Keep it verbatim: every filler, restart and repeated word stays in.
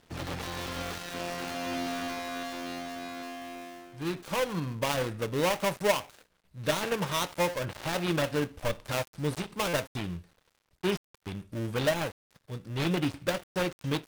Willkommen bei The Block of Rock, deinem Hardrock und Heavy Metal Podcast Musikmagazin. Ich bin Uwe Lerch und nehme dich backstage mit